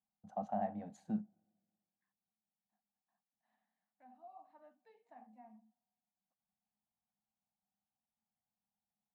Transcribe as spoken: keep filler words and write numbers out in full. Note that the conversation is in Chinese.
早餐还没有吃。然后他的队长讲，